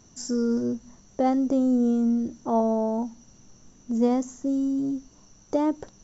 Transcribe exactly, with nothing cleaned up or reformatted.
painting or Jesse Step